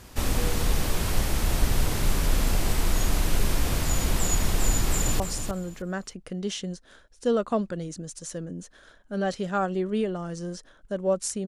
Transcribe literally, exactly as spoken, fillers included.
Under dramatic conditions still accompanies Mister Simmons, and that he hardly realizes that what seems